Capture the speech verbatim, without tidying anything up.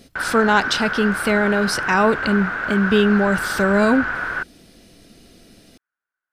for not checking Theranos out and, and being more thorough.